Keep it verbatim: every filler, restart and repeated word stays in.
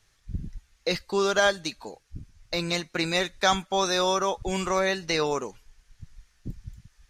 Escudo heráldico: en el primer campo de oro un roel de oro.